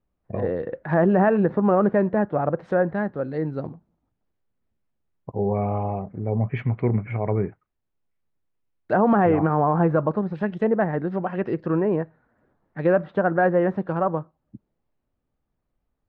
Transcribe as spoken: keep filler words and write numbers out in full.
اه. آه، هل هل الفورمولا واحد كانت انتهت وعربيات السباق انتهت ولا ايه نظامها؟ هو لو ما فيش موتور ما فيش عربية. لا هم هي ما لا. هو هيظبطوها بس بشكل تاني بقى، هيضيفوا بقى حاجات الكترونيه، حاجات بقى بتشتغل بقى زي مثلا كهرباء.